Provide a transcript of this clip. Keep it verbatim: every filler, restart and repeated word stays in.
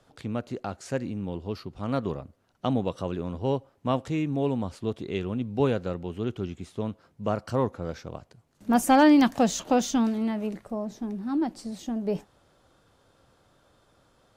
қимати аксари ин молҳо шубҳа надоранд, аммо ба қавли онҳо мавқеи молу маҳсулоти эронӣ бояд дар бозори Тоҷикистон барқарор карда шавад. масалан ина қошиқошон, ина вилкошон, ҳама чизшон беҳтар.